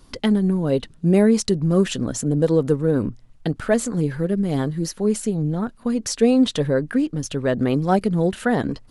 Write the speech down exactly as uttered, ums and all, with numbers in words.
And annoyed, Mary stood motionless in the middle of the room, and presently heard a man whose voice seemed not quite strange to her greet Mister Redmain like an old friend.